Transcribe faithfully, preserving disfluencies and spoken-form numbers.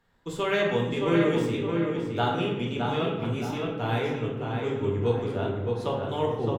ওচৰে বন্দী হৈ ৰৈছিল দামী বিনিময়ত ভাঙিছিল তাইৰ নতুনকৈ গঢ়িব খোজা স্বপ্নৰ সুখ।